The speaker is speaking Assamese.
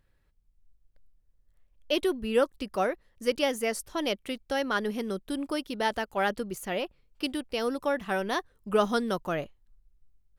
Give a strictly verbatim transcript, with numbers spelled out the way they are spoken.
এইটো বিৰক্তিকৰ যেতিয়া জ্যেষ্ঠ নেতৃত্বই মানুহে নতুনকৈ কিবা এটা কৰাটো বিচাৰে কিন্তু তেওঁলোকৰ ধাৰণা গ্ৰহণ নকৰে।